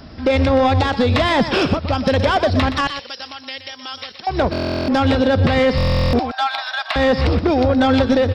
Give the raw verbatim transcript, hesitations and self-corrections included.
They know that's a yes. But come to the garbage man. I like the money, them man get come now. Don't live the place. Don't live the place. No, don't live the